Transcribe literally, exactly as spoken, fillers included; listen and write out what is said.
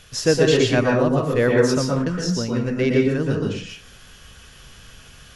said that she had a love affair with some princeling in the native village.